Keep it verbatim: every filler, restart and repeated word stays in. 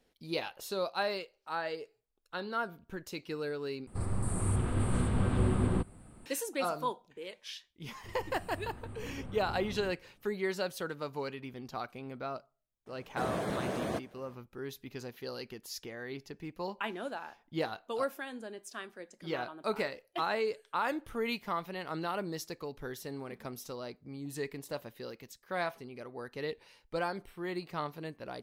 Yeah, so I I I'm not particularly. This is basic um, folk, bitch. Yeah. yeah, I usually like for years I've sort of avoided even talking about like how my deep deep love of Bruce because I feel like it's scary to people. I know that. Yeah. But we're uh, friends and it's time for it to come yeah, out on the pod. Okay. I I'm pretty confident. I'm not a mystical person when it comes to like music and stuff. I feel like it's craft and you got to work at it, but I'm pretty confident that I